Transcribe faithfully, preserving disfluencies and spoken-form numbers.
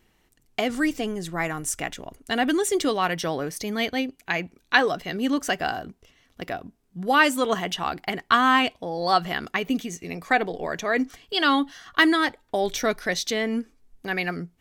Everything is right on schedule. And I've been listening to a lot of Joel Osteen lately. I, I love him. He looks like a like a wise little hedgehog, and I love him. I think he's an incredible orator. And, you know, I'm not ultra Christian. I mean, I'm